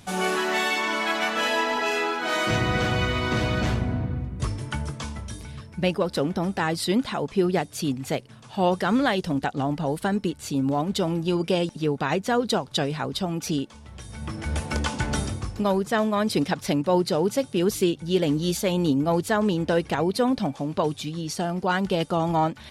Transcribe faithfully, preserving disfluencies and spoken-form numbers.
美國總統大選投票日前夕，賀錦麗同特朗普分別前往重要嘅搖擺州作最後衝刺。澳洲安全及情報組織表示，二零二四年澳洲面對九宗同恐怖主義相關嘅個案，